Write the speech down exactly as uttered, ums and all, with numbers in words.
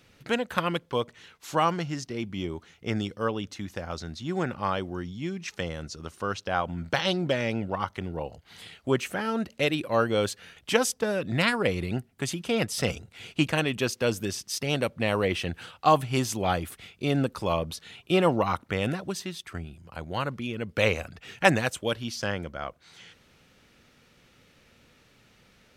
been a comic book from his debut in the early two thousands. You and I were huge fans of the first album, Bang Bang Rock and Roll, which found Eddie Argos just uh, narrating, because he can't sing. He kind of just does this stand-up narration of his life in the clubs, in a rock band. That was his dream. I want to be in a band. And that's what he sang about.